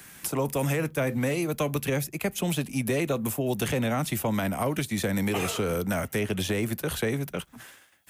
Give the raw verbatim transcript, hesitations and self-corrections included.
Ze loopt al een hele tijd mee wat dat betreft. Ik heb soms het idee dat bijvoorbeeld de generatie van mijn ouders... die zijn inmiddels uh, nou, tegen de zeventig, zeventig...